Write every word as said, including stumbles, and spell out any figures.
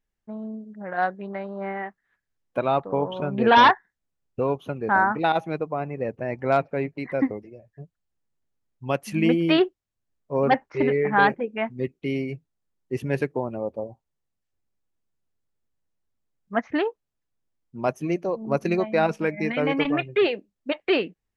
नहीं, घड़ा भी नहीं है। तालाब को तो ऑप्शन देता हूँ। गिलास। दो ऑप्शन देता हूँ, हाँ। गिलास में तो पानी रहता है, गिलास का भी पीता थोड़ी है। मछली मिट्टी। और मछली, पेड़, हाँ ठीक है। मिट्टी, इसमें से कौन है बताओ। मछली। मछली तो, मछली को नहीं प्यास लगती है नहीं तभी नहीं तो नहीं, पानी। मिट्टी। मिट्टी।